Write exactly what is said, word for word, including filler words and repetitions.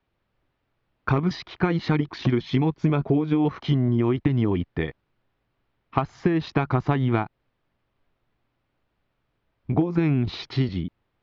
株式会社リクシル下妻工場付近においてにおいて、発生した火災は、午前しちじ